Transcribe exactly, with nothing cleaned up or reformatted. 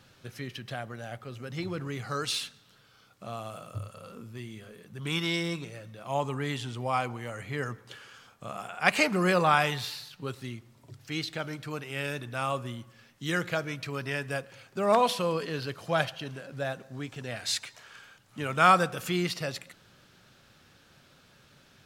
the Feast of Tabernacles, but he would rehearse uh, the, uh, the meaning and all the reasons why we are here. Uh, I came to realize with the feast coming to an end and now the year coming to an end that there also is a question that we can ask. You know, now that the feast has